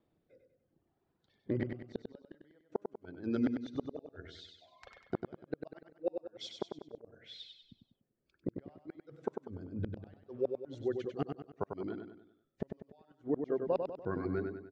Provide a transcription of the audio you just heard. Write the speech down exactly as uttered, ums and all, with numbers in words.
And God said, let there be a firmament in the midst of the waters, and let it divide waters from waters. And God made the firmament and divided the waters which are under the firmament from the waters which are above the firmament.